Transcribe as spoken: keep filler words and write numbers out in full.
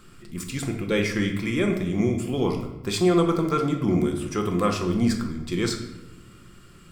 И втиснуть туда еще и клиента ему сложно. Точнее, он об этом даже не думает, с учетом нашего низкого интереса